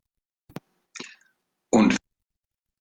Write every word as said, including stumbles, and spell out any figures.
Und